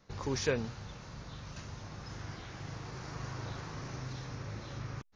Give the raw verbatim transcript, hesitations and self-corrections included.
cushion